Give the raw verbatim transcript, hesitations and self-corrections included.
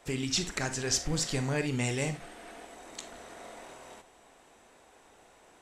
Felicit că ați răspuns chemării mele